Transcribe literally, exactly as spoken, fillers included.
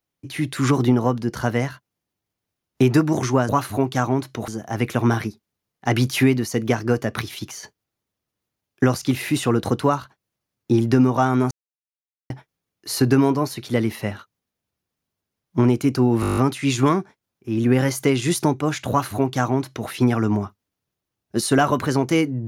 vêtue toujours d'une robe de travers, et deux bourgeois, trois francs quarante pour avec leur mari, habitués de cette gargote à prix fixe. Lorsqu'il fut sur le trottoir, il demeura un instant, se demandant ce qu'il allait faire. On était au vingt-huit juin, et il lui restait juste en poche trois francs quarante pour finir le mois. Cela représentait